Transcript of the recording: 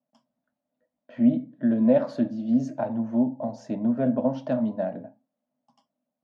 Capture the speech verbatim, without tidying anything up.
Puis le nerf se divise à nouveau en ses nouvelles branches terminales.